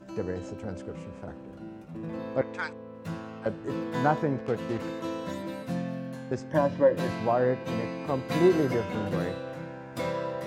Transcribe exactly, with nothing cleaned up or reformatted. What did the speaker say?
activates the transcription factor. But it turns out it, nothing could be. This pathway is wired in a completely different way.